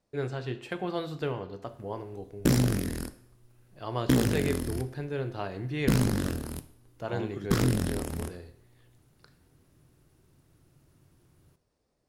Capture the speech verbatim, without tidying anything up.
는 사실 최고 선수들만 먼저 딱 모아놓은 거고 아마 전 세계 농구 팬들은 다 엔비에이로 다른 아, 리그를 그렇죠. 네.